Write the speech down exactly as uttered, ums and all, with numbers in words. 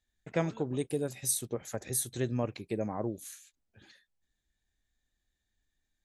كام كوبليه كده تحسه تحفة، تحسه تريد مارك كده معروف.